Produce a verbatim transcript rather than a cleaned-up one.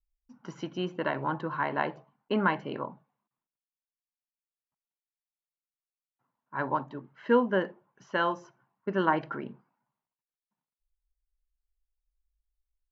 the cities that I want to highlight in my table. I want to fill the cells with a light green.